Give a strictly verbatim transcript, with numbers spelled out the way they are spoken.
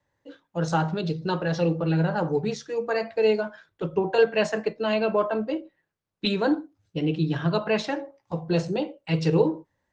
और साथ में जितना प्रेशर ऊपर लग रहा था वो भी इसके ऊपर एक्ट करेगा, तो टोटल प्रेशर कितना आएगा बॉटम पे, पी वन, यानी कि यहाँ का प्रेशर और प्लस में एच रो